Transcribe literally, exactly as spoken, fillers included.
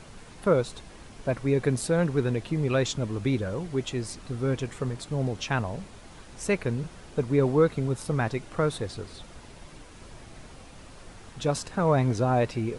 First, that we are concerned with an accumulation of libido, which is diverted from its normal channel. Second, that we are working with somatic processes. Just how anxiety